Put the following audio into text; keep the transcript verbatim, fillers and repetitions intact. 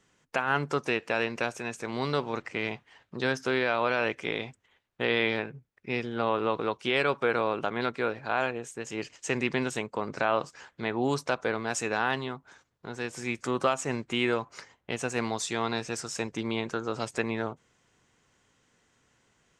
tanto te, te adentraste en este mundo, porque yo estoy ahora de que eh, eh, lo, lo, lo quiero, pero también lo quiero dejar, es decir, sentimientos encontrados. Me gusta, pero me hace daño. No sé si tú, tú has sentido esas emociones, esos sentimientos, los has tenido.